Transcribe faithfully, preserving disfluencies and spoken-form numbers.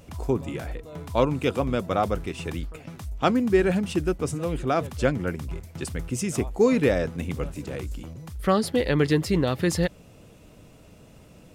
खो दिया है और उनके गम में बराबर के शरीक हैं। हम इन बेरहम शिद्दत पसंदों के खिलाफ जंग लड़ेंगे जिसमें किसी से कोई रियायत नहीं बरती जाएगी। फ्रांस में इमरजेंसी नाफिज है